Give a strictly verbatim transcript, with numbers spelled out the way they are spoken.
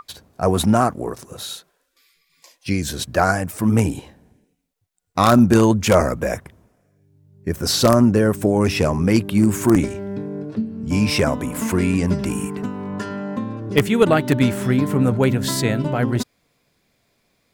I was not worthless. Jesus died for me. I'm Bill Jarabek. If the Son therefore shall make you free, ye shall be free indeed. If you would like to be free from the weight of sin by receiving